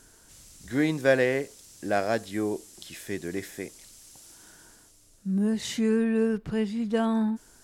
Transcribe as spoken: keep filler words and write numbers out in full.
Green Valley, la radio qui fait de l'effet. Monsieur le Président,